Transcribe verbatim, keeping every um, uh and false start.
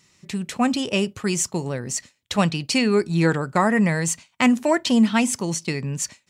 to twenty-eight preschoolers, twenty-two Yurter gardeners, and fourteen high school students